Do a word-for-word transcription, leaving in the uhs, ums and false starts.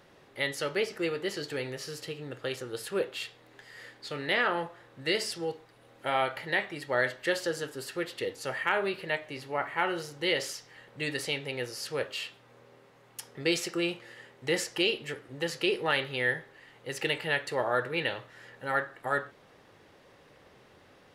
And so basically what this is doing, this is taking the place of the switch. So now this will uh, connect these wires just as if the switch did. So how do we connect these wires? How does this do the same thing as a switch? Basically, this gate this gate line here is going to connect to our Arduino, and our our